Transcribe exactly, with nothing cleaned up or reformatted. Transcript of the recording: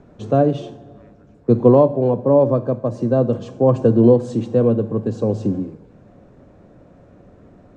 tais que colocam à prova a capacidade de resposta do nosso sistema de proteção civil.